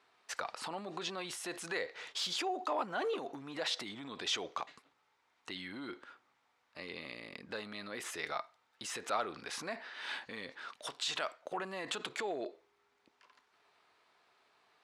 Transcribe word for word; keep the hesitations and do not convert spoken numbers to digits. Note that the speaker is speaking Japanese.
ですか。その目次の一節で批評家は何を生み出しているのでしょうかっていう、えー、題名のエッセイが一節あるんですね。えー、こちらこれねちょっと今日